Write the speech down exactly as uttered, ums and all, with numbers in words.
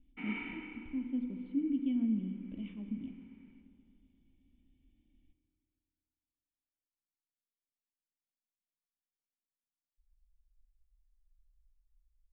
The process will soon begin on me, but it hasn't yet.